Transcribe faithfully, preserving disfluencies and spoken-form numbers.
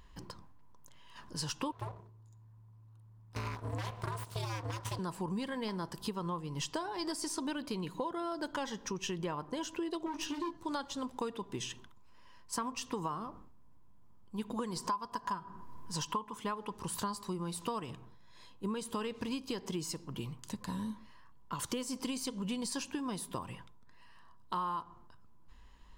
Защото най-простият начин на формиране на такива нови неща е да се съберат едни хора, да кажат, че учредяват нещо и да го учредят по начина, по който пише. Само че това никога не става така, защото в лявото пространство има история. Има история преди тия трийсет години. Така е. А в тези трийсет години също има история. А